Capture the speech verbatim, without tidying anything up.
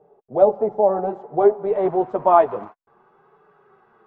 Wealthy foreigners won't be able to buy them.